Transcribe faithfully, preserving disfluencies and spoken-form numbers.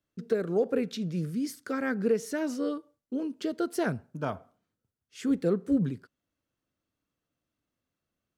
interlop recidivist care agresează un cetățean. Da. Și uite, îl public.